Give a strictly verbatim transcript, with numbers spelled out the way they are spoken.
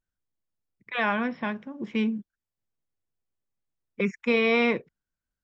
Claro, exacto, sí. Es que